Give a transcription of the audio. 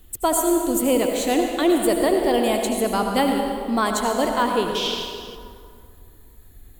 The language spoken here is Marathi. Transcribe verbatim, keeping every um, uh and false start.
पासून तुझे रक्षण आणि जतन करण्याची जबाबदारी माझ्यावर आहे.